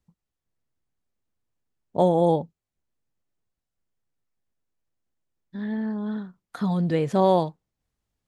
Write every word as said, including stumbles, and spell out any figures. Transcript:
어어. 아, 강원도에서?